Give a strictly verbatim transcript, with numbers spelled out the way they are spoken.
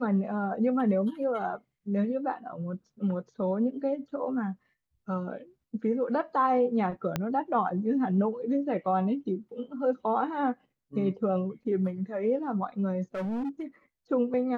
mà ờ, nhưng mà nếu như là nếu như bạn ở một một số những cái chỗ mà ờ, ví dụ đất đai nhà cửa nó đắt đỏ như Hà Nội với Sài Gòn ấy thì cũng hơi khó ha. Thì Ừ. thường thì mình thấy là mọi người sống chung với nhau